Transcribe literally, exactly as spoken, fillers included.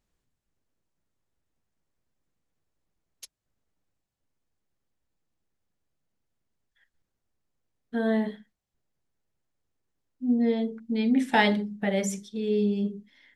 Ah, né, nem me fale. Parece que